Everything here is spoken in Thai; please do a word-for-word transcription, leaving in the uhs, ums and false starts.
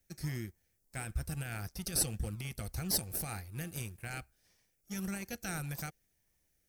ก็คือการพัฒนาที่จะส่งผลดีต่อทั้งสองฝ่ายนั่นเองครับอย่างไรก็ตามนะครับ